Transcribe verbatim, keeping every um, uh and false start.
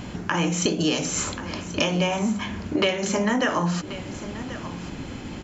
I said yes, and then there is another offer